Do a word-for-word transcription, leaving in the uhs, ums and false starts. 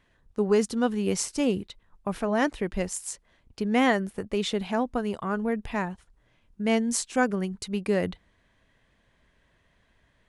The wisdom of the estate, or philanthropists, demands that they should help on the onward path, men struggling to be good.